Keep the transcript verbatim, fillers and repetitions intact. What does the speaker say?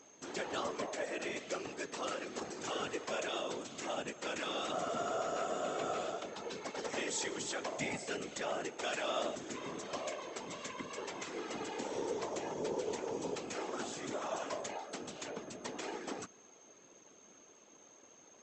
जटा में ठहरे गंगाधार उद्धार करा उद्धार करा हे शिव शक्ति संचार करा